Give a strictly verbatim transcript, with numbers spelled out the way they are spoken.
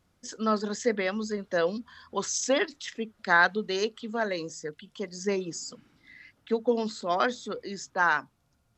nós recebemos, então, o certificado de equivalência. O que quer dizer isso? Que o consórcio está